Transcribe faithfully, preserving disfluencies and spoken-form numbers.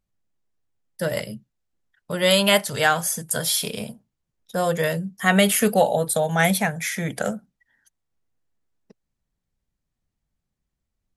对，我觉得应该主要是这些，所以我觉得还没去过欧洲，蛮想去的。